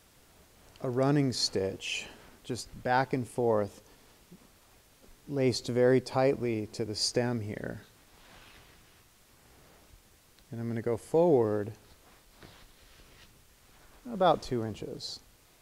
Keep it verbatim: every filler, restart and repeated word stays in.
a running stitch, just back and forth, laced very tightly to the stem here. And I'm going to go forward about two inches.